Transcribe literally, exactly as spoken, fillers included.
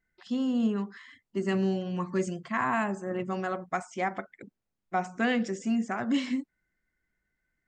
pouquinho, fizemos uma coisa em casa, levamos ela pra passear pra- bastante, assim, sabe?